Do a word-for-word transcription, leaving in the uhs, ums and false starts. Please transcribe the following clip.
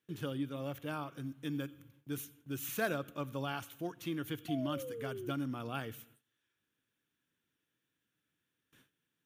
I can tell you that I left out in, in that this the setup of the last fourteen or fifteen months that God's done in my life.